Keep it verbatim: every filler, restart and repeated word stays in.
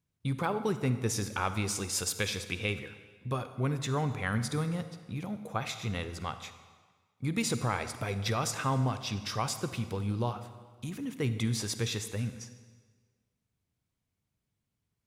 You probably think this is obviously suspicious behavior, but when it's your own parents doing it, you don't question it as much. You'd be surprised by just how much you trust the people you love, even if they do suspicious things.